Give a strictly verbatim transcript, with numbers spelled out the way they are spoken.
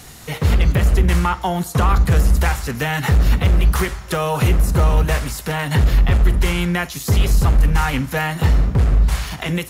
Investing in my own stock, cause it's faster than any crypto hits go, let me spend everything that you see is something I invent. And it's